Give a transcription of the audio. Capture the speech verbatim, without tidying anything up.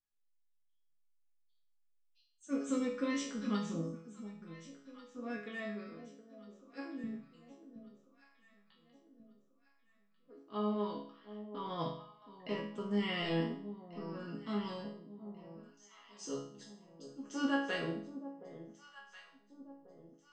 そ、その詳しく話そう。ワークライフ。ああ、えっとね、うん、あの、そ、普通だったよ。